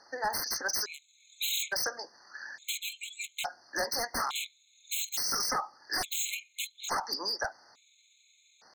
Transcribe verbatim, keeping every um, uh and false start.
自然失去了自己的生命。人间大世上大比拟的，